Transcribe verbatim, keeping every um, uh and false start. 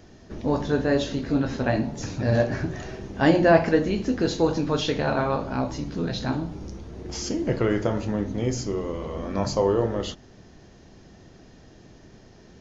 outra vez fico na frente. Uh, ainda acredito que o Sporting pode chegar ao, ao título este ano? Sim, acreditamos muito nisso, não só eu, mas